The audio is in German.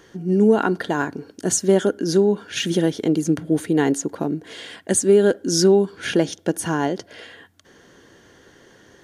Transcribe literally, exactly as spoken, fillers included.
nur am Klagen. Es wäre so schwierig, in diesen Beruf hineinzukommen. Es wäre so schlecht bezahlt.